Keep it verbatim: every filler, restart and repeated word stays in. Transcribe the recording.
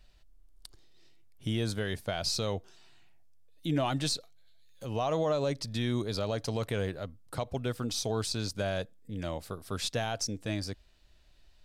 He is very fast. So, you know, I'm just, a lot of what I like to do is I like to look at a, a couple different sources that, you know, for, for stats and things that